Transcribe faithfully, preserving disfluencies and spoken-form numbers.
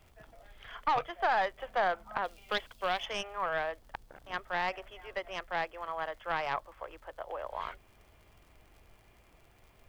Oh, just a just a, a brisk brushing or a damp rag. If you do the damp rag, you want to let it dry out before you put the oil on.